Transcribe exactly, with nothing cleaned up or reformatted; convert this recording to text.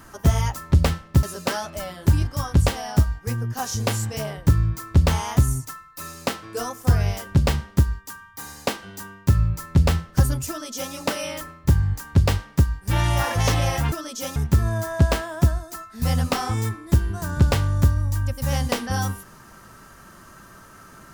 That is a belting. Who you gonna tell? Repercussions spin. Ass, girlfriend. Cause I'm truly genuine. Really out of chin, truly genuine. Minimum. Dependent of.